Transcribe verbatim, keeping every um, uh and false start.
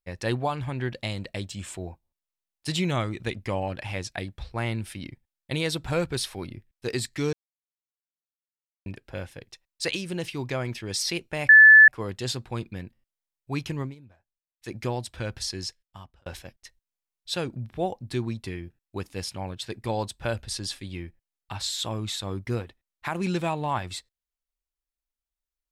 Day one hundred eighty-four. Did you know that God has a plan for you, and He has a purpose for you that is good and perfect? So even if you're going through a setback or a disappointment, we can remember that God's purposes are perfect. So what do we do with this knowledge that God's purposes for you are so, so good? How do we live our lives